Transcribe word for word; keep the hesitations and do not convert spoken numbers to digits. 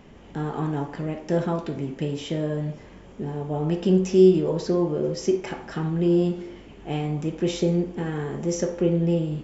uh on our character how to be patient uh while making tea you also will sit ca~ calmly and discipline uh disciplinely